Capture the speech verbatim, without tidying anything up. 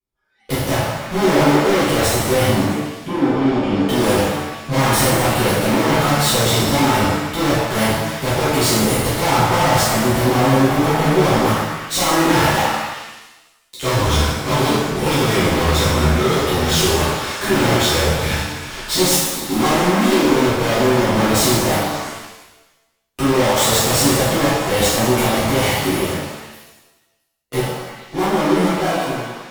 että mulla on oikeasti tehnyt tuurin työn, vaan sen takia, että minä katsoisin tämän tuotteen ja kokisin, että tämä on parasta, mitä mä olen koko vuonna saanut nähdä. Onko se? Onko ilman sellainen tunne sulla? Kyllä se on. Siis mä olen niin ylpeä ilman siitä tuloksesta, siitä tuotteesta, mikä me tehtiin.